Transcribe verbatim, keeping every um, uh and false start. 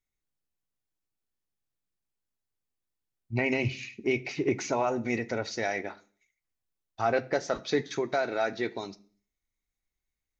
नहीं नहीं, एक एक सवाल मेरे तरफ से आएगा। भारत का सबसे छोटा राज्य कौन सा?